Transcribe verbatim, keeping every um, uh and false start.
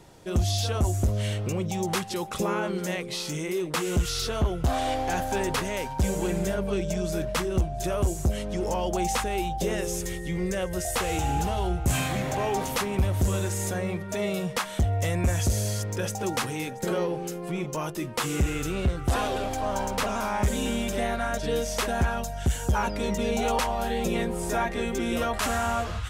Show when you reach your climax, shit will show. After that, you would never use a dildo. You always say yes, you never say no. We both fiending for the same thing, and that's that's the way it go. We bout to get it in. Telephone body, can I just style? I could be your audience, I could be your crowd.